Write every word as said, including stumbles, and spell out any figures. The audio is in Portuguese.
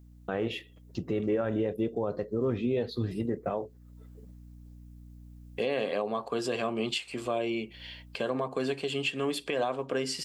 mas que tem meio ali a ver com a tecnologia surgindo e tal. É, é uma coisa realmente que vai... que era uma coisa que a gente não esperava para esse